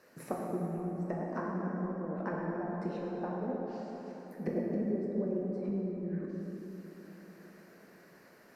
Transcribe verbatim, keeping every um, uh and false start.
frightful news that I did not know of. I would love to hear about it. The easiest way to